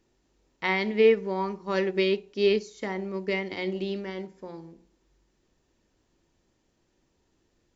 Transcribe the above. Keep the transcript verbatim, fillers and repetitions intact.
An Wei Wong Holweg, K. Shanmugam, and Lee Man Fong.